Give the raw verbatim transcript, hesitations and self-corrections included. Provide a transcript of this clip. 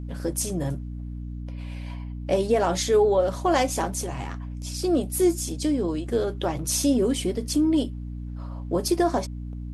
和技能。哎，叶老师，我后来想起来啊，其实你自己就有一个短期游学的经历，我记得好像